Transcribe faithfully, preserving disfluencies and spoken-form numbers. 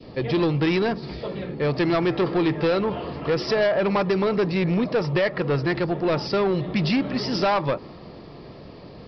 de Londrina, é o terminal metropolitano. Essa era uma demanda de muitas décadas, né, que a população pedia e precisava.